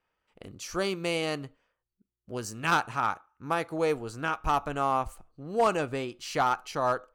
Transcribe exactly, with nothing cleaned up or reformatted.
And Tre Mann was not hot. Microwave was not popping off. One of eight shot chart.